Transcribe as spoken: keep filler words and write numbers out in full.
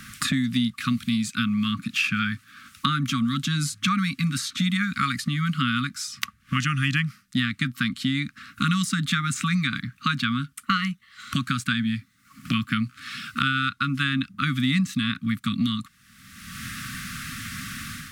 to the Companies and Markets Show. I'm John Rogers. Joining me in the studio, Alex Newman. Hi, Alex. Hi, John. How you doing? Yeah, good, thank you. And also Gemma Slingo. Hi, Gemma. Hi. Podcast debut. Welcome. Uh, and then over the internet, we've got Mark